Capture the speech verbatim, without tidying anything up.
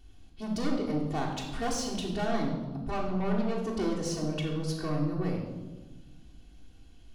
He did, in fact, press him to dine upon the morning of the day the senator was going away.